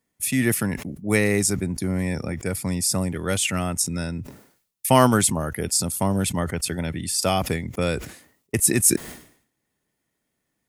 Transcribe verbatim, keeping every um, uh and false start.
a few different ways I've been doing it, like definitely selling to restaurants and then farmers markets. Now farmers markets are going to be stopping, but it's, it's,